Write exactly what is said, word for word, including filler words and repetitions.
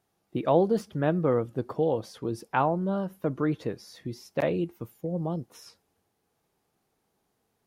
The oldest member of the course was Alma Fabritius, who stayed for four months.